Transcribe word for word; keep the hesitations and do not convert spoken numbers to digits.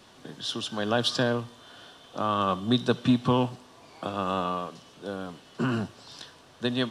it suits my lifestyle, uh, meet the people. Uh, uh, then you